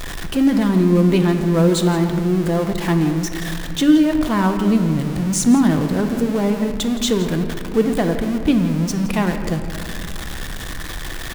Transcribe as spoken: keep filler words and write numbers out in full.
In the dining room behind the rose-lined blue velvet hangings, Julia Cloud lingered and smiled over the way her two children were developing opinions and character.